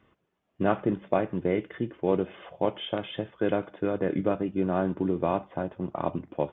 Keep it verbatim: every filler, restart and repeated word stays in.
Nach dem Zweiten Weltkrieg wurde Frotscher Chefredakteur der überregionalen Boulevardzeitung "Abendpost".